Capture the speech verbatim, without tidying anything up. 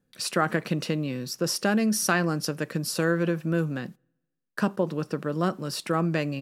Straka continues, the stunning silence of the conservative movement, coupled with the relentless drum-banging